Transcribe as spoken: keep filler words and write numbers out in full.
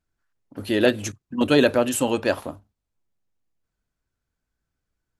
Ok, là, du coup, selon toi, il a perdu son repère, quoi.